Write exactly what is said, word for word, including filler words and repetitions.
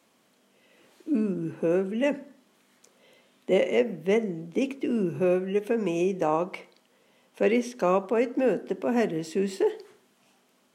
Uhøvle. Det er veldig uhøvle for meg i dag, for jeg skal på et møte på Herreshuset.